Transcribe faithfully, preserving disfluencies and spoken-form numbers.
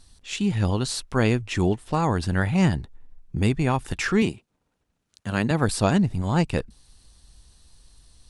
She held a spray of jeweled flowers in her hand, maybe off the tree, and I never saw anything like it.